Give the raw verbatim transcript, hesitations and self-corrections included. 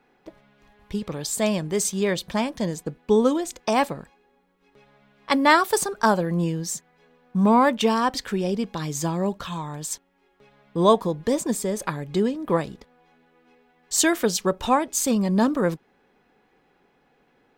People are saying this year's plankton is the bluest ever. And now for some other news. More jobs created by Zorro cars. Local businesses are doing great. Surfers report seeing a number of